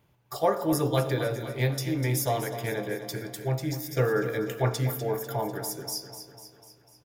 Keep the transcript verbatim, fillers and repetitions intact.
Clark was elected as an anti-Masonic candidate to the twenty-third and twenty-fourth Congresses.